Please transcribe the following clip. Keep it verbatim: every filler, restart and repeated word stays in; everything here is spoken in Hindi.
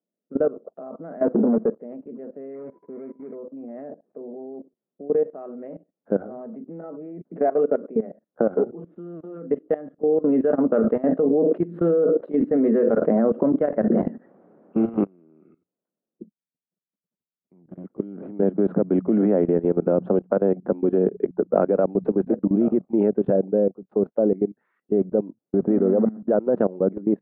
मतलब आप ना ऐसे समझ सकते हैं कि जैसे सूरज की रोशनी है तो वो पूरे साल में हाँ अ, जितना भी ट्रैवल करती है हाँ तो हाँ उस डिस्टेंस को मेजर हम करते हैं तो वो किस चीज से मेजर करते हैं उसको हम क्या कहते हैं? हम्म, बिल्कुल भी मेरे को इसका बिल्कुल भी आइडिया नहीं है। मतलब आप समझ पा रहे हैं एकदम मुझे एकदम अगर आप मुझसे पूछते दूरी कितनी है तो शायद मैं कुछ सोचता, लेकिन ये एकदम विपरीत हो गया। मैं जानना चाहूंगा क्योंकि